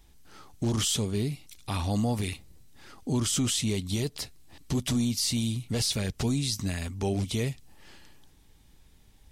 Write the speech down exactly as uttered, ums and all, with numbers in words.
Ursovi a Homovi. Ursus je děd putující ve své pojízdné boudě